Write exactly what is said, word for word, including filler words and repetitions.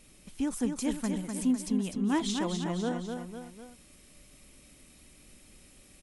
It feels so different, and it seems to me it must show in my look.